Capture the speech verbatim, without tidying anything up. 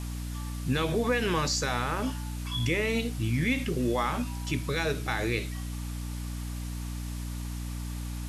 Dans le gouvernement ça, il y a huit rois qui pral paraître.